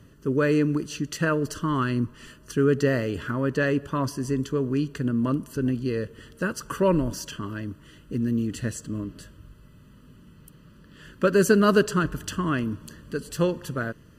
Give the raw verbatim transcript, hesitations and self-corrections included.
the way in which you tell time through a day, how a day passes into a week and a month and a year. That's chronos time in the New Testament. But there's another type of time that's talked about.